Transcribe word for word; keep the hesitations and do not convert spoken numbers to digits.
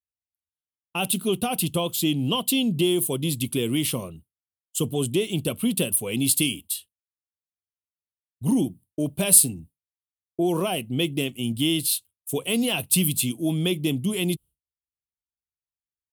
Article thirty tok say nothing dey for dis declaration suppose dey interpreted for any state, group or person or right make dem engage for any activity or make dem do any